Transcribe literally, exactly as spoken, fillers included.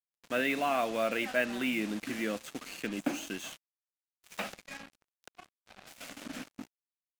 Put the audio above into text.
Mae ei law ar ei ben lun yn cuddio twll yn ei drwsus.